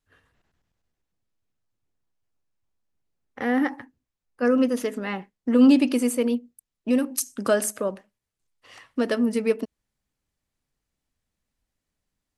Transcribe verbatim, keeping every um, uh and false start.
अह, करूंगी तो सिर्फ मैं, लूंगी भी किसी से नहीं। You know, girls problem. मतलब मुझे भी अपने